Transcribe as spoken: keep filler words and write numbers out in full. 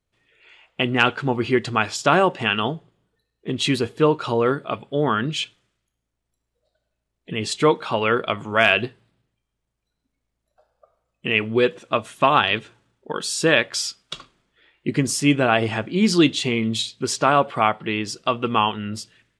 And now come over here to my style panel and choose a fill color of orange and a stroke color of red and a width of five or six. You can see that I have easily changed the style properties of the mountains